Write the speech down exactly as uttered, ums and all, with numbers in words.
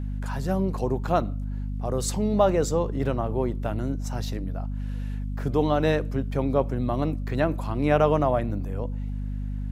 가장 거룩한 바로 성막에서 일어나고 있다는 사실입니다. 그동안의 불평과 불망은 그냥 광야라고 나와 있는데요,